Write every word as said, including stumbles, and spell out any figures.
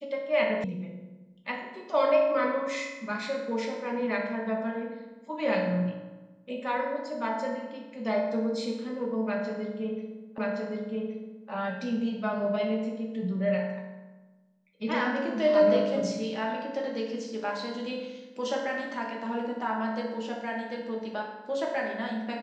সেটাকে এড়াতে দিবে। এখন কিন্তু অনেক মানুষ বাসায় পোষা প্রাণী রাখার ব্যাপারে খুবই আগ্রহী। এই কারণ হচ্ছে বাচ্চাদেরকে একটু দায়িত্ববোধ শেখানো এবং বাচ্চাদেরকে বাচ্চাদেরকে আ টিভি বা মোবাইলের থেকে একটু দূরে রাখা। এটা হ্যাঁ, আমি কিন্তু খুব কিন্তু এটা ভালো একটা দেখেছি। উদ্যোগ। আমি কিন্তু এটা দেখেছি যে বাসায় যদি পোষা প্রাণী থাকে তাহলে কিন্তু আমাদের পোষা প্রাণীদের প্রতি বা পোষা প্রাণী না ইনফেক্ট